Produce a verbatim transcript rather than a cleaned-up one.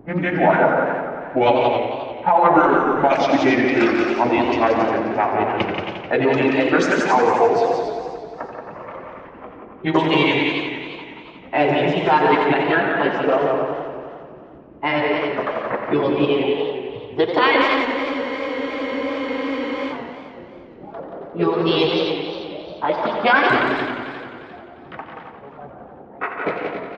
Indeed, well, however much the game is on the inside of him that way, and you'll need resistance power pulses. You will need an easy battery connector, like so, and you will need zip ties. You will need ice gun.